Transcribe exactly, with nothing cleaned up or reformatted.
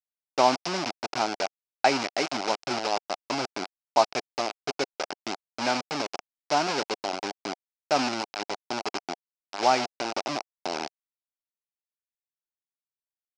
ꯆꯥꯎꯅ ꯈꯨꯠꯊꯥꯡꯗ ꯑꯩꯅ ꯑꯩꯒꯤ ꯋꯥꯈꯜ ꯋꯥꯕ ꯑꯃꯁꯨꯡ ꯄꯥꯈꯠꯄ ꯐꯨꯀꯠꯄ ꯑꯁꯤ ꯅꯝꯊꯅꯕ ꯆꯥꯅꯔꯕ ꯄꯥꯝꯕꯩꯁꯤꯡ ꯇꯝꯂꯤ ꯍꯥꯏꯕ ꯈꯪꯕꯗꯒꯤ ꯋꯥꯏ ꯁꯪꯕ ꯑꯃ ꯑꯣꯏ꯫